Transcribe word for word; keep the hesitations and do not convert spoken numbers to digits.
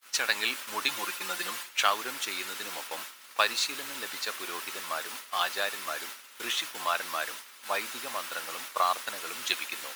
ചടങ്ങിൽ മുടി മുറിക്കുന്നതിനും ക്ഷൗരം ചെയ്യുന്നതിനുമൊപ്പം പരിശീലനം ലഭിച്ച പുരോഹിതന്മാരും ആചാര്യന്മാരും ഋഷികുമാരന്മാരും വൈദിക മന്ത്രങ്ങളും പ്രാർത്ഥനകളും ജപിക്കുന്നു.